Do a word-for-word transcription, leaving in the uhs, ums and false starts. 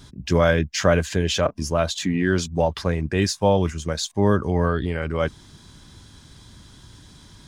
do I try to finish out these last two years while playing baseball, which was my sport, or, you know, do I